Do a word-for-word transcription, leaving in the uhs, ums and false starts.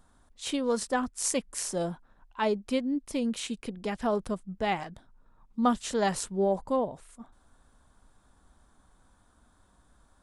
She was that sick, sir, I didn't think she could get out of bed, much less walk off.